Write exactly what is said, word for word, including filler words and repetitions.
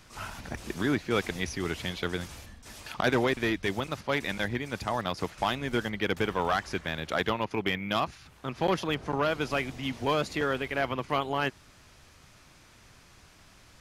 I really feel like an A C would have changed everything. Either way, they, they win the fight, and they're hitting the tower now, so finally they're going to get a bit of a Rax advantage. I don't know if it'll be enough. Unfortunately, Forev is like the worst hero they can have on the front line.